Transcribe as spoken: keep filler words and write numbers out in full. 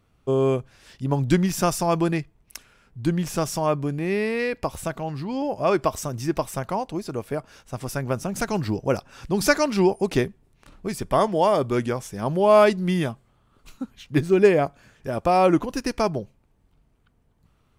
Euh, il manque deux mille cinq cents abonnés. deux mille cinq cents abonnés par cinquante jours. Ah oui, par cinq, divisé par cinquante, oui, ça doit faire cinq fois cinq, vingt-cinq, cinquante jours. Voilà. Donc cinquante jours, ok. Oui, c'est pas un mois, bug, hein, c'est un mois et demi. Hein. Je suis désolé, hein. Et pas, le compte était pas bon.